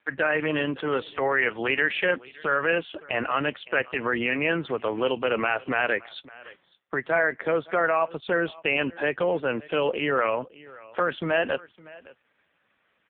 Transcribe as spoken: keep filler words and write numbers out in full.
We're diving into a story of leadership, service, and unexpected reunions with a little bit of mathematics. Retired Coast Guard officers Dan Pickles and Phil Ero first met at